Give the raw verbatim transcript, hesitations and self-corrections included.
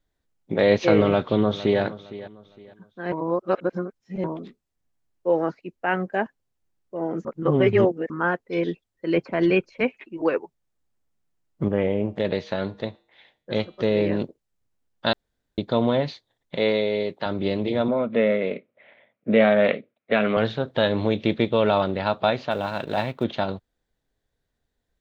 Esa no la Eh, conocía. hay otra presentación con ajipanca, con lo Ujú. bello, mate, se le echa leche y huevo. Ve, interesante. Esa podría. Este, ¿y cómo es? Eh, también, digamos, de, de, a- de almuerzo está muy típico la bandeja paisa, ¿la, la has escuchado?